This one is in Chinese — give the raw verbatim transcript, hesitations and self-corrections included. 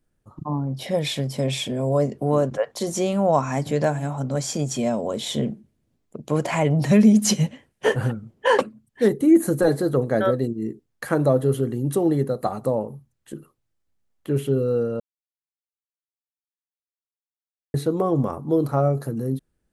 嗯，确实确实，我我的至今我还觉得还有很多细节我是不太能理解。对，第一次在这种感觉里看到就是零重力的打斗，就就是是梦嘛，梦他可能。